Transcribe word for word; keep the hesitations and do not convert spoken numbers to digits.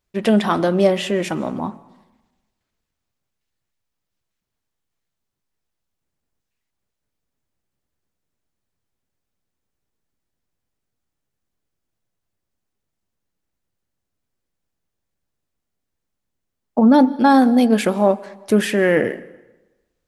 就正常的面试什么吗？哦，那那那个时候就是